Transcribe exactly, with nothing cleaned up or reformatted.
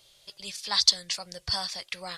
flattened from the perfect round.